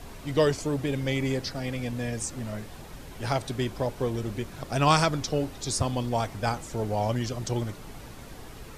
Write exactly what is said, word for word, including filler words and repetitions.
you go through a bit of media training and there's, you know, you have to be proper a little bit. And I haven't talked to someone like that for a while. I'm usually, I'm talking to